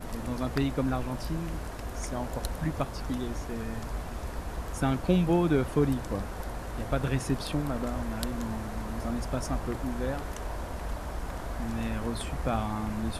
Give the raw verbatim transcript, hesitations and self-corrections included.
Et dans un pays comme l'Argentine, c'est encore plus particulier. C'est un combo de folie, quoi. Il n'y a pas de réception là-bas. On arrive dans, dans un espace un peu ouvert. On est reçu par un monsieur